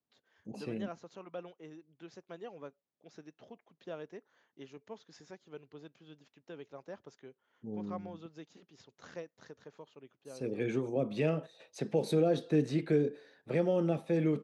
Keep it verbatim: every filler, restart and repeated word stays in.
de c'est... manière à sortir le ballon. Et de cette manière, on va concéder trop de coups de pied arrêtés. Et je pense que c'est ça qui va nous poser le plus de difficultés avec l'Inter, parce que mmh. contrairement aux autres équipes, ils sont très très très forts sur les coups de pied arrêtés. C'est vrai, je vois bien. C'est pour cela que je te dis que vraiment on a fait le